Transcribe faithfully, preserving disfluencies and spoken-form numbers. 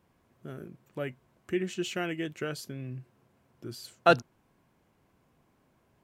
Uh, like, Peter's just trying to get dressed in this... Uh,